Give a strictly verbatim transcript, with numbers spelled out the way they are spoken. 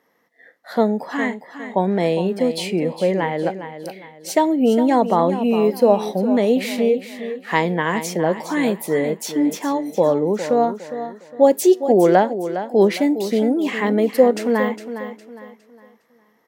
很快，红梅就娶回来了。湘云要宝玉做红梅时，还拿起了筷子轻敲火炉说：“我击鼓了，鼓声停，你还没做出来。”